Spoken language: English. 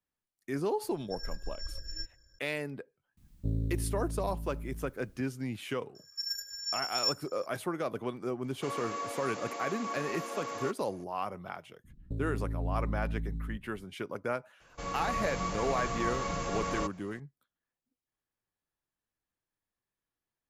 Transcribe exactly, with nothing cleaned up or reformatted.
is also more complex. And it starts off like it's like a Disney show. I, I like I swear to God, like when when the show started, started, like I didn't, and it's like there's a lot of magic. There is like a lot of magic and creatures and shit like that. I had no idea what they were doing.